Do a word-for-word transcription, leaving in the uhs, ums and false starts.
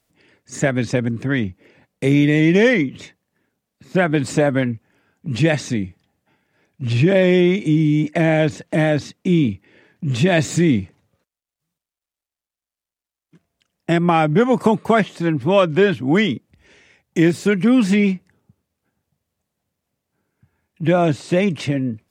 seven seven three, eight eight eight, seven seven, Jesse. J E S S E. Jesse. And my biblical question for this week is a doozy. Does Satan